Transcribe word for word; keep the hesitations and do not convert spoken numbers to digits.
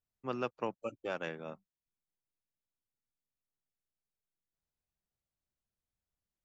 मतलब प्रॉपर क्या रहेगा?